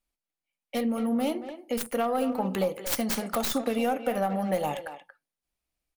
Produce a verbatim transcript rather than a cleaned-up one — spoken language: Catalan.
El monument es troba incomplet, sense el cos superior per damunt de l'arc.